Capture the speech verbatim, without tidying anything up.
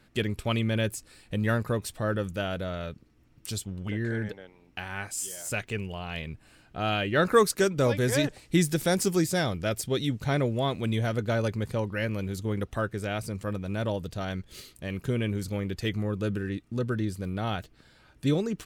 getting twenty minutes, and Yarncroak's part of that uh, just weird and, ass yeah. second line. Uh, Yarncroak's good though, busy. Good. He's defensively sound. That's what you kind of want when you have a guy like Mikael Granlund who's going to park his ass in front of the net all the time, and Kunin who's going to take more liberty liberties than not. The only